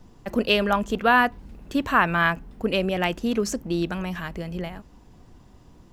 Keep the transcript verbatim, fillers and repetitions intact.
คุณเอมลองคิดว่าที่ผ่านมาคุณเอมมีอะไรที่รู้สึกดีบ้างไหมคะเดือนที่แล้ว